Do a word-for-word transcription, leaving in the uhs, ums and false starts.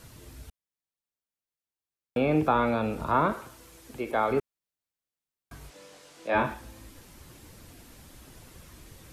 tangan A dikali ya.